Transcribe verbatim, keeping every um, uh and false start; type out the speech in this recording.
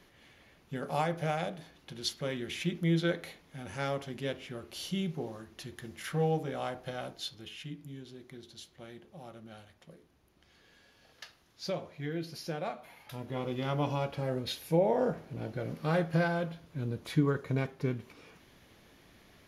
your iPad to display your sheet music, and how to get your keyboard to control the iPad so the sheet music is displayed automatically. So here's the setup. I've got a Yamaha Tyros four, and I've got an iPad, and the two are connected